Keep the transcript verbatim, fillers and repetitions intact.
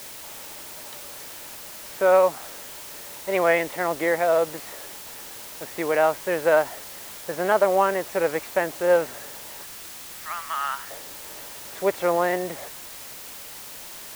So anyway, internal gear hubs. Let's see what else. There's a there's another one. It's sort of expensive from uh, Switzerland.